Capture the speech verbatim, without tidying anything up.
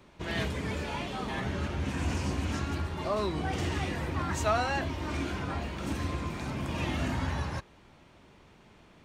Oh, you saw that?